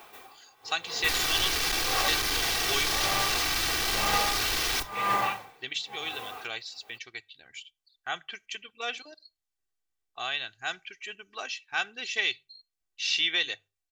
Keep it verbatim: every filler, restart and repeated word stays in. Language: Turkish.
Sanki Setsuno'nun boyu... Demiştim ya, o yüzden ben Crysis beni çok etkilemişti. Hem Türkçe dublaj var. Aynen. Hem Türkçe dublaj hem de şey... Şiveli.